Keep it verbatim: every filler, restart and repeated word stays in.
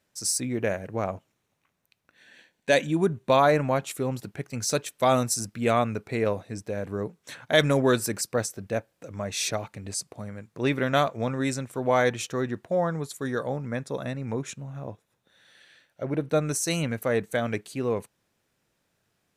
to sue your dad. Wow. That you would buy and watch films depicting such violence is beyond the pale, his dad wrote. I have no words to express the depth of my shock and disappointment. Believe it or not, one reason for why I destroyed your porn was for your own mental and emotional health. I would have done the same if I had found a kilo of